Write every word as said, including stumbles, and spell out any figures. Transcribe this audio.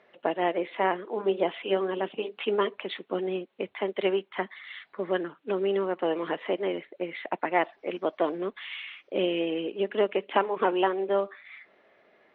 Para esa humillación a las víctimas que supone esta entrevista, pues bueno, lo mínimo que podemos hacer es, es apagar el botón, ¿no? Eh, yo creo que estamos hablando